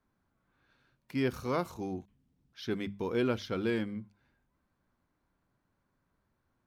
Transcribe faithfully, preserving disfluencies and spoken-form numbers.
כי הכרח הוא שמפועל השלם